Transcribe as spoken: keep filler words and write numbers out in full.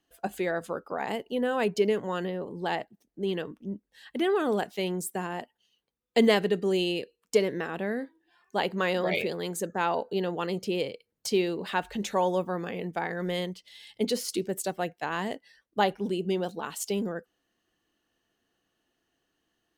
a fear of regret. You know, I didn't want to let, you know, I didn't want to let things that inevitably didn't matter, like my own right. feelings about, you know, wanting to, to have control over my environment and just stupid stuff like that, like leave me with lasting or